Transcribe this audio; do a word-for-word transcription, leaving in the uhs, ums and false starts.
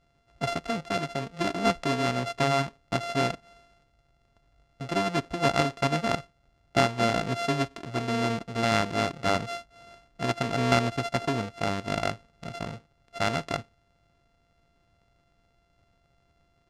Och så tänkte jag liksom, det är utbildningssystemet att drivet på tillfällighet av musik, volym, glädje, dans. Det är liksom en manifestation för liksom, kärleken.